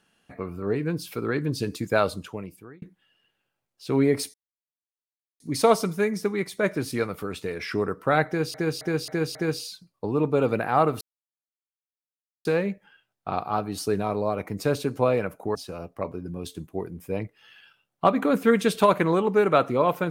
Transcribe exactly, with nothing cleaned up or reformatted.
of the Ravens for the Ravens in two thousand twenty-three. So we ex- we saw some things that we expected to see on the first day: a shorter practice, this, this, this, this, a little bit of an out of say. Uh, obviously, not a lot of contested play, and of course, uh, probably the most important thing. I'll be going through just talking a little bit about the offense.